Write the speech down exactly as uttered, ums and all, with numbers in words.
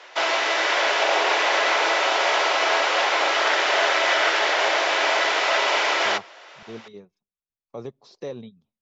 Tá, beleza. Fazer costelinha.